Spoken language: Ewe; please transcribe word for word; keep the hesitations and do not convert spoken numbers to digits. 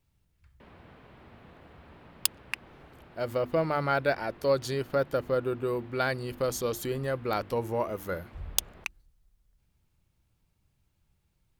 Eve ƒe mama ɖe atɔdzi ƒe teƒeɖoɖo blanyi ƒe sɔsɔe nye blatɔ vɔ eve.